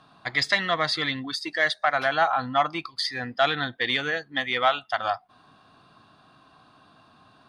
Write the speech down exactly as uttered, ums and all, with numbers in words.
Aquesta innovació lingüística és paral·lela al nòrdic occidental en el període medieval tardà.